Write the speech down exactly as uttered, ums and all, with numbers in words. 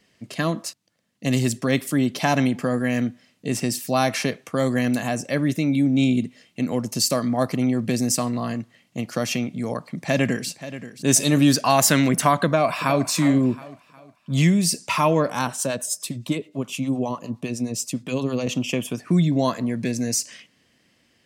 account. And his Break Free Academy program is his flagship program that has everything you need in order to start marketing your business online and crushing your competitors. This interview is awesome. We talk about how to use power assets to get what you want in business, to build relationships with who you want in your business.